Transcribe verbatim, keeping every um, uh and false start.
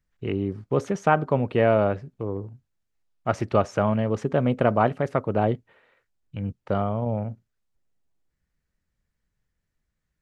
E você sabe como que é a, o- a situação, né? Você também trabalha e faz faculdade. Então,